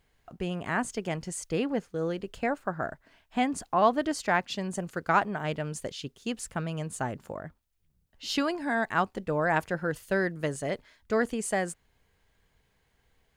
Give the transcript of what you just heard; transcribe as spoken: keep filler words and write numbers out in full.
being asked again to stay with Lily to care for her, hence all the distractions and forgotten items that she keeps coming inside for. Shooing her out the door after her third visit, Dorothy says,